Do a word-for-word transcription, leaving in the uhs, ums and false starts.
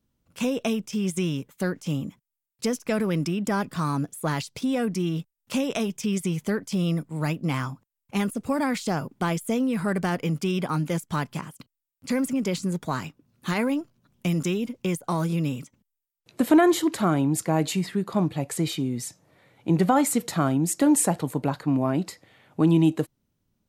K A T Z thirteen. Just go to Indeed.com slash P O D K A T Z thirteen right now and support our show by saying you heard about Indeed on this podcast. Terms and conditions apply. Hiring? Indeed is all you need. The Financial Times guides you through complex issues. In divisive times, don't settle for black and white. When you need the